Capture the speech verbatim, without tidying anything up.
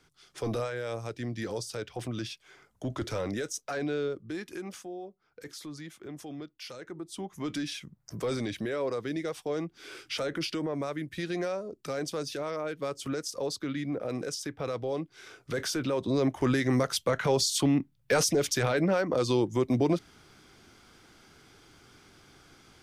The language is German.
Von daher hat ihm die Auszeit hoffentlich gut getan. Jetzt eine Bildinfo, Exklusivinfo mit Schalke-Bezug, würde ich, weiß ich nicht, mehr oder weniger freuen. Schalke-Stürmer Marvin Pieringer, dreiundzwanzig Jahre alt, war zuletzt ausgeliehen an S C Paderborn, wechselt laut unserem Kollegen Max Backhaus zum ersten F C Heidenheim, also wird ein Bundes